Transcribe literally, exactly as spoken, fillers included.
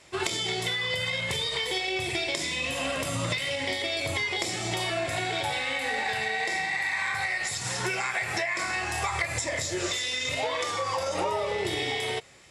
Texas.